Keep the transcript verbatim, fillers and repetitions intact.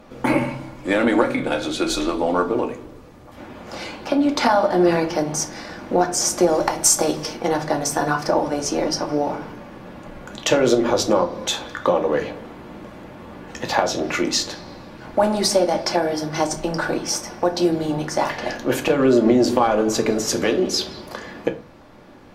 The enemy recognizes this as a vulnerability. Can you tell Americans what's still at stake in Afghanistan after all these years of war? Terrorism has not gone away. It has increased. When you say that terrorism has increased, what do you mean exactly? If terrorism means violence against civilians,